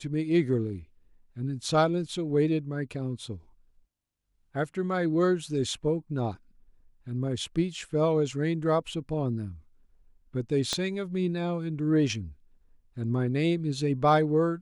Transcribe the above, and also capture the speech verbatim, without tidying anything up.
to me eagerly, and in silence awaited my counsel. After my words they spoke not, and my speech fell as raindrops upon them. But they sing of me now in derision, and my name is a byword